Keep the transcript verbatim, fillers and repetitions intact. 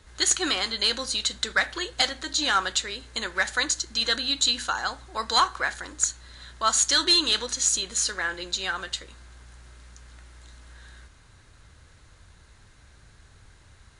This command enables you to directly edit the geometry in a referenced D W G file or block reference, while still being able to see the surrounding geometry.